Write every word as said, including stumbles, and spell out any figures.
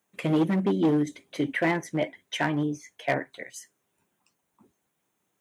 can even be used to transmit Chinese characters.